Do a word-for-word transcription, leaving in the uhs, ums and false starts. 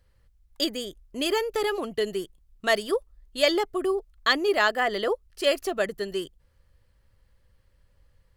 ఇది నిరంతరం ఉంటుంది మరియు ఎల్లప్పుడూ అన్ని రాగాలలో చేర్చబడుతుంది.